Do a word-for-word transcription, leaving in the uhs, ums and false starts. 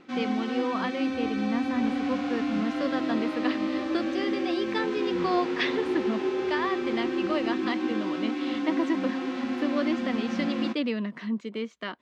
で森を歩いている皆さんにすごく楽しそうだったんですが、途中でねいい感じにこうカラスのガーって鳴き声が入るのもねなんかちょっとツボでしたね。一緒に見てるような感じでした。